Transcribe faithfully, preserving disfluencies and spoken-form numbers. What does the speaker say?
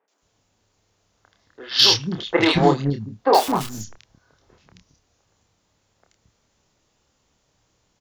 Жуткий переводчик Томас.